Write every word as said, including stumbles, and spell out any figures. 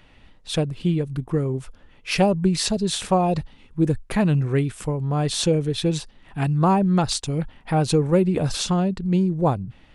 said he of the Grove, shall be satisfied with a canonry for my services, and my master has already assigned me one.